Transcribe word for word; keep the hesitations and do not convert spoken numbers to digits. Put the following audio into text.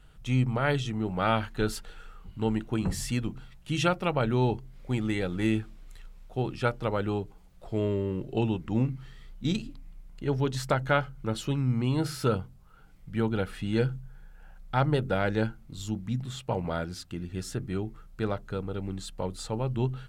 de mais de mil marcas, nome conhecido, que já trabalhou com Ilealê, já trabalhou com Olodum, e eu vou destacar na sua imensa biografia a medalha Zumbi dos Palmares que ele recebeu pela Câmara Municipal de Salvador